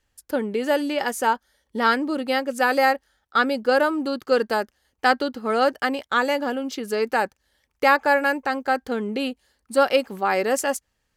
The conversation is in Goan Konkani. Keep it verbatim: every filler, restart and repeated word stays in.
थंडी जाल्ली आसा ल्हान भुरग्यांक जाल्यार आमी गरम दूद करतात तातूंत हळद आनी आलें घालून शिजयतात त्या कारणान तांकां थंडी जो एक वायरस आस